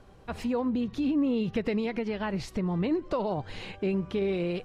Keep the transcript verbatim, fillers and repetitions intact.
Bikini, que tenía que llegar este momento en que